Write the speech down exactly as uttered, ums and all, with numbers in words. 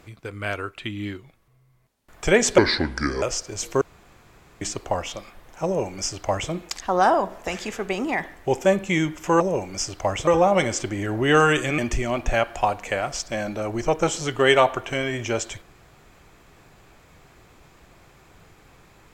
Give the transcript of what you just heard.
that matter to you. Today's special guest is first Lisa Parson. Hello, Missus Parson. Hello. Thank you for being here. Well, thank you for hello, Missus Parson, for allowing us to be here. We are in N T on Tap podcast, and uh, we thought this was a great opportunity just to